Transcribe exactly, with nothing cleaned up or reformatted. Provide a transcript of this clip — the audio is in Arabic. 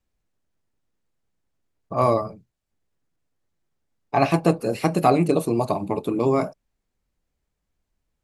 اه، انا حتى حتى اتعلمت ده في المطعم برضو، اللي هو